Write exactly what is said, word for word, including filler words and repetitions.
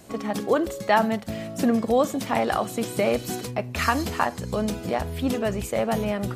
hat und damit zu einem großen Teil auch sich selbst erkannt hat und ja viel über sich selber lernen